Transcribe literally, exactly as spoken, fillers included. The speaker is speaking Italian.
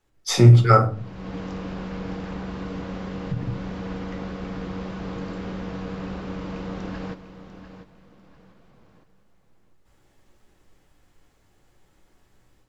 Sì, chiaro.